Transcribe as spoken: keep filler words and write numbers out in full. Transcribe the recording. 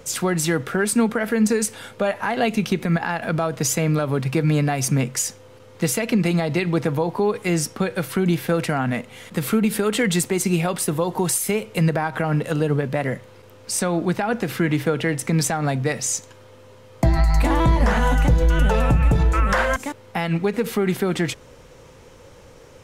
towards your personal preferences, but I like to keep them at about the same level to give me a nice mix. The second thing I did with the vocal is put a fruity filter on it. The fruity filter just basically helps the vocal sit in the background a little bit better. So without the fruity filter, it's gonna sound like this. And with the fruity filter,